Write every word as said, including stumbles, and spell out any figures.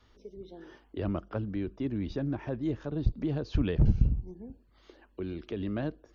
يا ما قلبي يطير ويجنح هذه خرجت بها سلاف والكلمات